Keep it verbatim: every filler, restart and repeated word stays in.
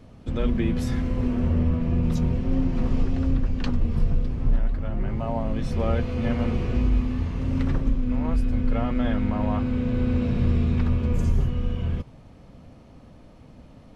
Zdar Beeps. Nejaká je malá vyslať, neviem. No a s tým kráme je malá.